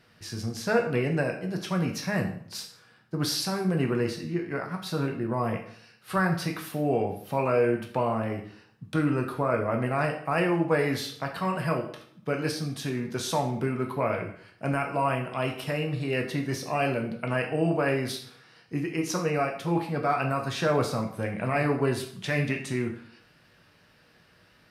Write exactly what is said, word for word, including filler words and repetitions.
And certainly in the in the twenty tens, there were so many releases. You, you're absolutely right. Frantic Four followed by Bula Quo. I mean, I, I always, I can't help but listen to the song Bula Quo and that line, I came here to this island, and I always, it, it's something like talking about another show or something, and I always change it to